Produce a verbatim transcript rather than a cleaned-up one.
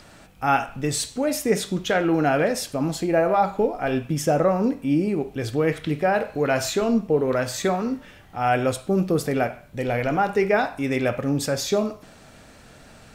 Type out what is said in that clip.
Ah, después de escucharlo una vez, vamos a ir abajo al pizarrón y les voy a explicar oración por oración a los puntos de la, de la gramática y de la pronunciación